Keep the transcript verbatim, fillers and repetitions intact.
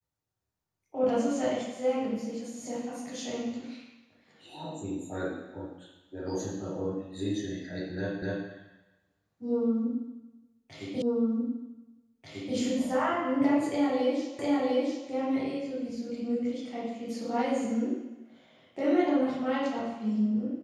Oh, das ist ja echt sehr günstig. Das ist ja fast geschenkt. Ja, auf jeden Fall. Und wir haben auch fünfhundert Euro mit den Sehenswürdigkeiten, ne? Mhm. Ich Mhm. Ich würde sagen, ganz ehrlich, ehrlich, wir haben ja eh sowieso die Möglichkeit, viel zu reisen. Wenn wir dann nach Malta fliegen